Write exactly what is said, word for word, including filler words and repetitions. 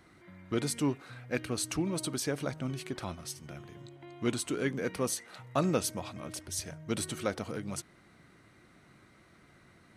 Würdest du etwas tun, was du bisher vielleicht noch nicht getan hast in deinem Leben? Würdest du irgendetwas anders machen als bisher? Würdest du vielleicht auch irgendwas